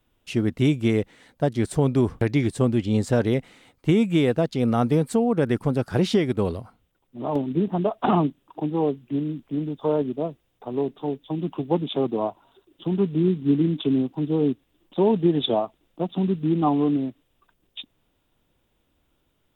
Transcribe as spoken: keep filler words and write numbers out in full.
Shubiti Taji Sondu, Radi Sondu Jinsari, Tigi Taji Nandin Zoda de Konza Karishig Dolo. Now, we can Konzo Din the Toya, Talo Sondu to body shadow, Sondu di Gilin Chini, Konzo, so Dirisha, that's only Din Naoni.